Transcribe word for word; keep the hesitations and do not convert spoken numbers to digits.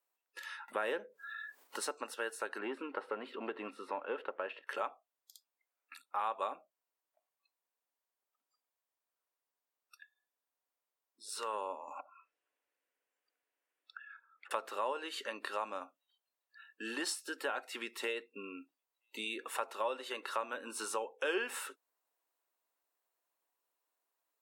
Weil, das hat man zwar jetzt da gelesen, dass da nicht unbedingt Saison elf dabei steht, klar, aber so vertraulich Engramme. Liste der Aktivitäten, die vertrauliche Engramme in Saison elf